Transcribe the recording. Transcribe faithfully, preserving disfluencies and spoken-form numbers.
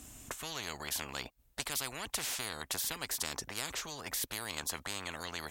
portfolio recently because I want to share, to some extent, the actual experience of being an early